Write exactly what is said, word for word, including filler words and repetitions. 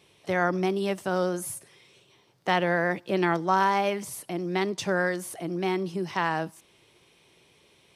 There are many of those that are in our lives, and mentors and men who have